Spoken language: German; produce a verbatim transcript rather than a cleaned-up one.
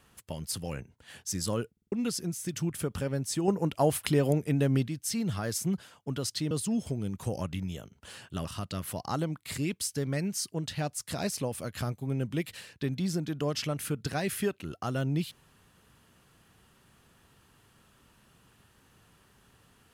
aufbauen zu wollen. Sie soll Bundesinstitut für Prävention und Aufklärung in der Medizin heißen und das Thema Untersuchungen koordinieren. Lauch hat da vor allem Krebs, Demenz und Herz-Kreislauf-Erkrankungen im Blick, denn die sind in Deutschland für drei Viertel aller nicht